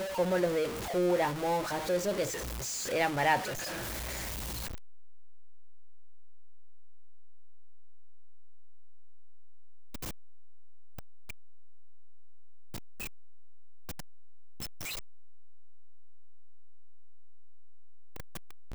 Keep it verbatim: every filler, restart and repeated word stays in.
como los de curas, monjas, todo eso que eran baratos.